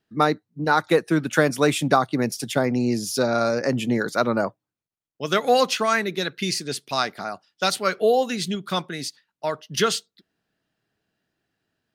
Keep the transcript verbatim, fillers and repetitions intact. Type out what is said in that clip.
might not get through the translation documents to Chinese uh, engineers. I don't know. Well, they're all trying to get a piece of this pie, Kyle. That's why all these new companies are just